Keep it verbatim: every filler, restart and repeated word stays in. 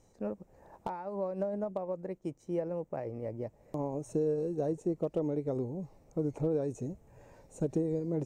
आउ अन्य बाबद किसी पाइनि आज्ञा हाँ से जाइए कटक मेडिकल को थोड़ा जाइए